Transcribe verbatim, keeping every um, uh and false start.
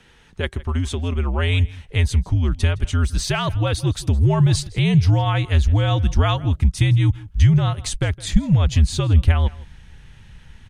that could produce a little bit of rain and some cooler temperatures. The southwest looks the warmest and dry as well. The drought will continue. Do not expect too much in Southern California.